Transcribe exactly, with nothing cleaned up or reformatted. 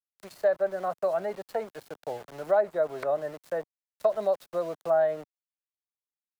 seven, and I thought, I need a team to support. And the radio was on, and it said Tottenham Hotspur were playing